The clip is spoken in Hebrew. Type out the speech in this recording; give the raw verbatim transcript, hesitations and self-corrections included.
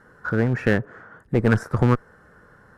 אחרים שלהיכנס לתחום